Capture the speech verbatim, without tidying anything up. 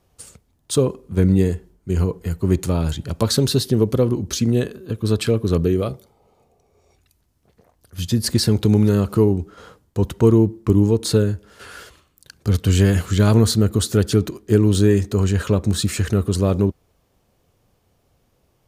co ve mně mi ho jako vytváří. A pak jsem se s tím opravdu upřímně jako začal jako zabývat. Vždycky jsem k tomu měl nějakou podporu, průvodce, protože už dávno jsem jako ztratil tu iluzi toho, že chlap musí všechno jako zvládnout